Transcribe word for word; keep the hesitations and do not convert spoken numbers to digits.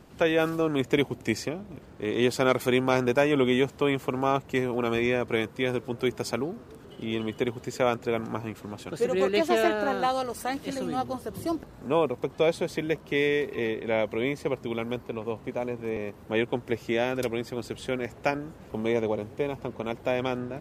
Detallando el Ministerio de Justicia. Eh, ellos se van a referir más en detalle. Lo que yo estoy informado es que es una medida preventiva desde el punto de vista de salud y el Ministerio de Justicia va a entregar más información. ¿Pero por qué se hace el traslado a Los Ángeles y no a Concepción? No, respecto a eso, decirles que eh, la provincia, particularmente los dos hospitales de mayor complejidad de la provincia de Concepción, están con medidas de cuarentena, están con alta demanda.